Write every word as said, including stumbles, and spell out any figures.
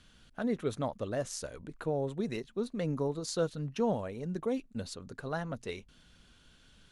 And it was not the less so because with it was mingled a certain joy in the greatness of the calamity.